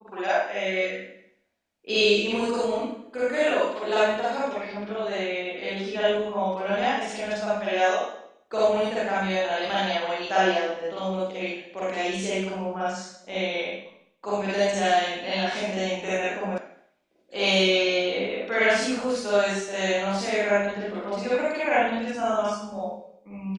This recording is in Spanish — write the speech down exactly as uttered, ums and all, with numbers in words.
popular eh, y, y muy común. Creo que lo, la ventaja, por ejemplo, de elegir algo como Polonia es que no es tan peleado como un intercambio en Alemania o en Italia, donde todo el mundo quiere ir, porque ahí sí hay como más eh, competencia en, en la gente de entender cómo. Eh, pero sí, justo, este, no sé realmente el propósito. Yo creo que realmente es nada más como mmm,